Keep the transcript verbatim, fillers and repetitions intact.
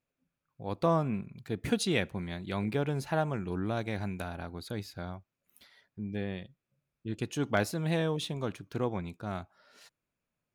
어떤 그 표지에 보면 "연결은 사람을 놀라게 한다."라고 써 있어요. 근데 이렇게 쭉 말씀해 오신 걸 쭉 들어보니까